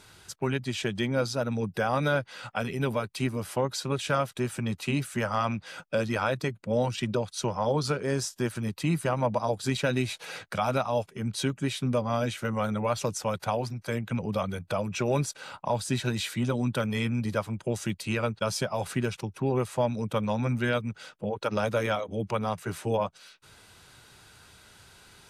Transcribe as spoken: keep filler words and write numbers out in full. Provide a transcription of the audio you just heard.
politische Dinge. Es ist eine moderne, eine innovative Volkswirtschaft, definitiv. Wir haben äh, die Hightech-Branche, die doch zu Hause ist, definitiv. Wir haben aber auch sicherlich, gerade auch im zyklischen Bereich, wenn wir an den Russell zweitausend denken oder an den Dow Jones, auch sicherlich viele Unternehmen, die davon profitieren, dass ja auch viele Strukturreformen unternommen werden, wo dann leider ja Europa nach wie vor